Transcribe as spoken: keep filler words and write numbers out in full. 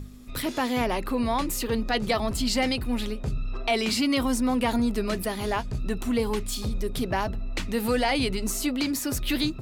Préparée à la commande sur une pâte garantie jamais congelée. Elle est généreusement garnie de mozzarella, de poulet rôti, de kebab, de volaille et d'une sublime sauce curry.